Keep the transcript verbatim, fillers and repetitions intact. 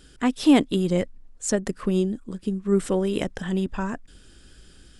"I can't eat it," said the queen, looking ruefully at the honey pot.